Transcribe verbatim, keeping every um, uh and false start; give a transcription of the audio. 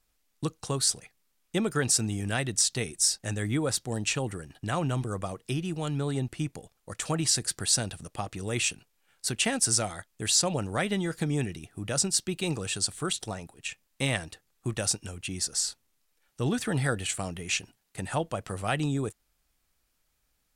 Look closely. Immigrants in the United States and their U S-born children now number about eighty-one million people, or twenty-six percent of the population. So chances are there's someone right in your community who doesn't speak English as a first language and who doesn't know Jesus. The Lutheran Heritage Foundation can help by providing you with